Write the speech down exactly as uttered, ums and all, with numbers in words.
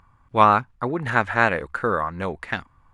Why, I wouldn't have had it occur on no account.